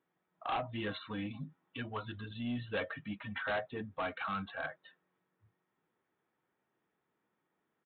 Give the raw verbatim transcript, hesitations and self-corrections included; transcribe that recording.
Obviously, it was a disease that could be contracted by contact.